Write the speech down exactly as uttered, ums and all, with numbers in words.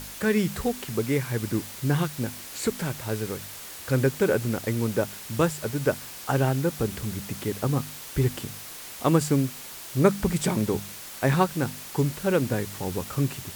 ꯀꯔꯤ ꯊꯣꯛꯈꯤꯕꯒꯦ ꯍꯥꯏꯕꯗꯨ ꯅꯍꯥꯛꯅ ꯁꯨꯛꯊꯥ ꯊꯥꯖꯔꯣꯏ꯫ ꯀꯟꯗꯛꯇꯔ ꯑꯗꯨꯅ ꯑꯩꯉꯣꯟꯗ ꯕꯁ ꯑꯗꯨꯗ ꯑꯔꯥꯟꯕ ꯄꯟꯊꯨꯡꯒꯤ ꯇꯤꯀꯦꯠ ꯑꯃ ꯄꯤꯔꯛꯈꯤ, ꯑꯃꯁꯨꯡ ꯉꯛꯄꯒꯤ ꯆꯥꯡꯗꯣ ꯑꯩꯍꯥꯛꯅ ꯀꯨꯝꯊꯔꯝꯗꯥꯏ ꯐꯥꯎꯕ ꯈꯪꯈꯤꯗꯦ꯫